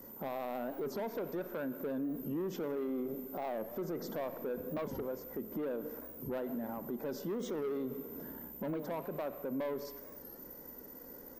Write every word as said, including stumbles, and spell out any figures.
Uh, it's also different than usually a physics talk that most of us could give right now, because usually when we talk about the most